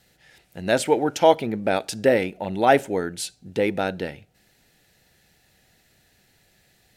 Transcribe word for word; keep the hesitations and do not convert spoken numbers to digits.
And that's what we're talking about today on Life Words Day by Day.